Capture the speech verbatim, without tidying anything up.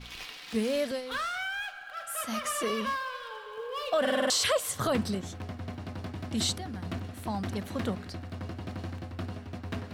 Bärig. Sexy. Oder scheißfreundlich. Die Stimme formt ihr Produkt.